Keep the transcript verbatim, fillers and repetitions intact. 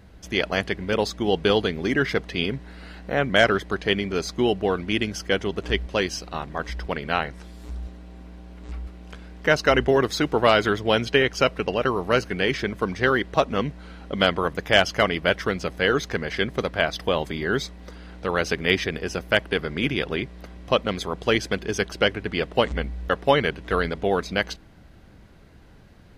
the Atlantic Middle School building leadership team, and matters pertaining to the school board meeting scheduled to take place on March twenty-ninth. Cass County Board of Supervisors Wednesday accepted a letter of resignation from Jerry Putnam, a member of the Cass County Veterans Affairs Commission for the past twelve years. The resignation is effective immediately. Putnam's replacement is expected to be appointment, appointed during the board's next